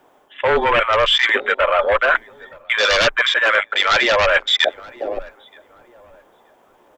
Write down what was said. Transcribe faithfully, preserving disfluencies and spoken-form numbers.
Fou governador civil de Tarragona i delegat d'ensenyament primari a València.